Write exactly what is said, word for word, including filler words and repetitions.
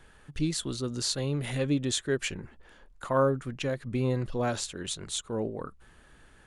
The piece was of the same heavy description, carved with Jacobean pilasters and scrollwork.